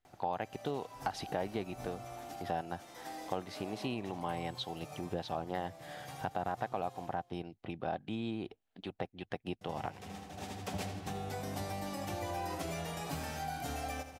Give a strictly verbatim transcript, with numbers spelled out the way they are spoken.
korek itu asik aja gitu di sana. Kalau di sini sih lumayan sulit juga soalnya rata-rata kalau aku merhatiin pribadi jutek-jutek gitu orangnya.